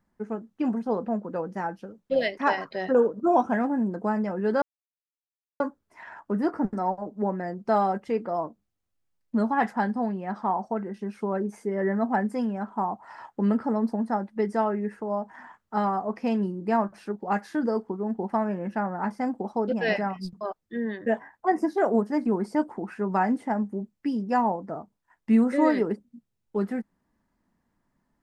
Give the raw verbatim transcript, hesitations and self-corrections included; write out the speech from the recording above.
就是说并不是所有的痛苦都有价值。对对对，跟我很认可你的观点。我觉得我觉得可能我们的这个文化传统也好，或者是说一些人文环境也好，我们可能从小就被教育说呃 OK 你一定要吃苦啊，吃得苦中苦方为人上人啊，先苦后甜这样子。嗯，对。但其实我觉得有一些苦是完全不必要的，比如说有、嗯、我就